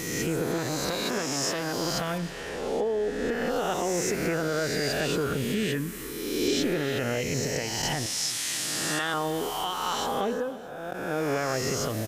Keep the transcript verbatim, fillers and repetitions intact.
Jesus. Like you say all the time. Or sixtieth anniversary special Confusion. You're going to regenerate into David Tennant. Now, I don't know where I sit on this.